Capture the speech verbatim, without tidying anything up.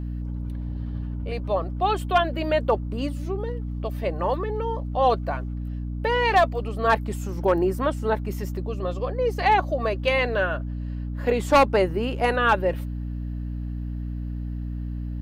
Λοιπόν, πώς το αντιμετωπίζουμε το φαινόμενο όταν πέρα από τους ναρκισsus γονείς μας, τους ναρκισσιστικούς μας γονείς, έχουμε και ένα χρυσό παιδί, ένα αδερφό